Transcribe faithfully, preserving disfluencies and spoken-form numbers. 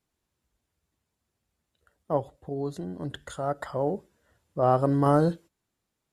Auch Posen und Krakau waren mal